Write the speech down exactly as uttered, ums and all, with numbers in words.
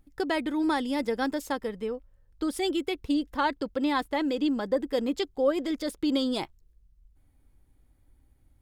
इक बैड्डरूम आह्लियां जगहां दस्सा करदे ओ। तुसें गी ते ठीक थाह्र तुप्पने आस्तै मेरी मदद करने च कोई दिलचस्पी नेईं ऐ।